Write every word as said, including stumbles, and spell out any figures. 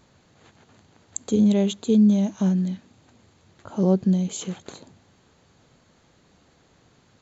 день рождения анны холодное сердце